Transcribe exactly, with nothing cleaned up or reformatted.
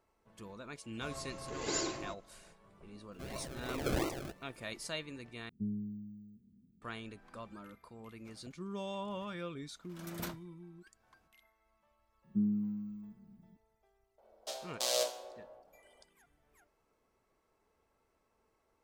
door. That makes no sense at all. Hell, it is what it is. Um, okay, saving the game. Praying to God my recording isn't royally screwed. Alright.